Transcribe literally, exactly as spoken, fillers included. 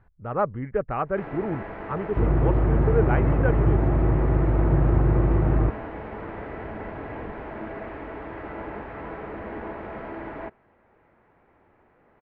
দাদা, বিলটা তাড়াতাড়ি করুন, আমি তো ঠিক দশ মিনিট ধরে লাইনেই দাঁড়িয়ে রয়েছি।